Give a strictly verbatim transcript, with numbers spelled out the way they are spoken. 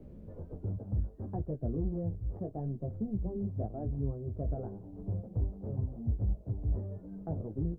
A Catalunya, setanta-cinc anys de ràdio en català. A Rubí,